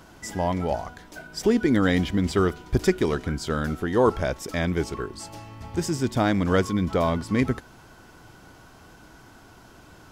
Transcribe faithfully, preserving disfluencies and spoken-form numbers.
It's long walk. Sleeping arrangements are of particular concern for your pets and visitors. This is a time when resident dogs may become